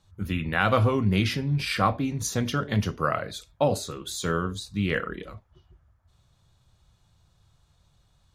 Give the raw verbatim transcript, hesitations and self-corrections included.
The Navajo Nation Shopping Center Enterprise also serves the area.